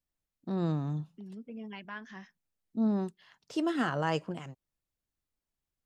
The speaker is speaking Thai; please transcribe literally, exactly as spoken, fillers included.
อืมอืมเป็นยังไงบ้างคะอืมที่มหาลัยคุณแอม